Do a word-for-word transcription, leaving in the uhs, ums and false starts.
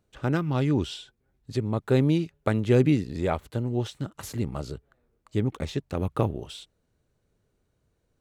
ہنا مایوس ز مقٲمی پنجابی ضیافتن اوس نہٕ اصلی مزٕ ییٚمیُک اسہ توقع اوس۔